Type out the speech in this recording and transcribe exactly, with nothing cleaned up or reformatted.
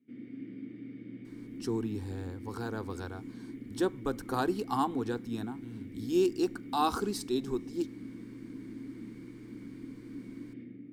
चोरी है वगैरह वगैरह, जब बदकारी आम हो जाती है ना, ये एक आखिरी स्टेज होती है